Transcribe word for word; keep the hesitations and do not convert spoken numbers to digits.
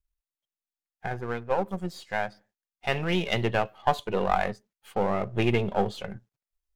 As a result of his stress, Henry ended up hospitalized for a bleeding ulcer.